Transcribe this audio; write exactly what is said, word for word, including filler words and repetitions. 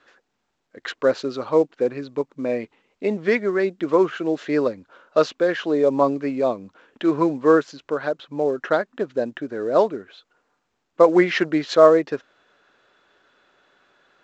expresses a hope that his book may invigorate devotional feeling, especially among the young, to whom verse is perhaps more attractive than to their elders. But we should be sorry to